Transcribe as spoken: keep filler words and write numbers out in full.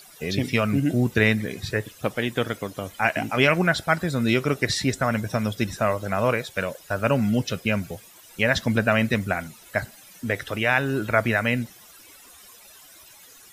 edición sí. cutre. Se, papelitos recortados. A, había algunas partes donde yo creo que sí estaban empezando a utilizar ordenadores, pero tardaron mucho tiempo. Y ahora es completamente en plan vectorial, rápidamente.